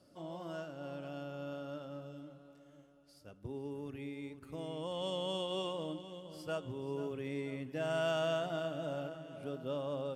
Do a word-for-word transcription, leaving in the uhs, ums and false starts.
صبوری کن صبوری در جدا